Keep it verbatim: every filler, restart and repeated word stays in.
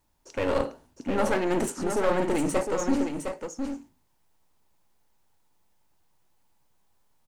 pero no se alimenta exclusivamente de insectos.